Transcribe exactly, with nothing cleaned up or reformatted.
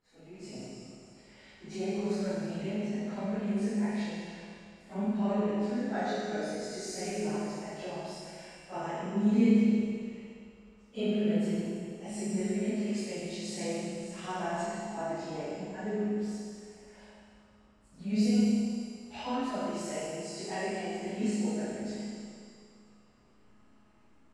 Solution. The G A calls for immediate and comprehensive action from Parliament through the budget process to save lives and jobs by immediately implementing a significant expenditure savings highlighted by the G A and other groups, using part of these savings to allocate the least more vulnerable